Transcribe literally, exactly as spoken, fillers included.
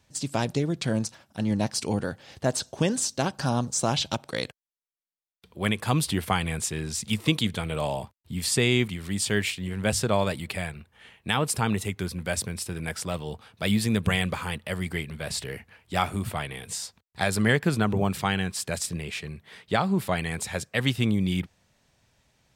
sixty-five day returns on your next order. That's quince.com slash upgrade. When it comes to your finances, you think you've done it all. You've saved, you've researched, and you've invested all that you can. Now it's time to take those investments to the next level by using the brand behind every great investor, Yahoo Finance. As America's number one finance destination, Yahoo Finance has everything you need.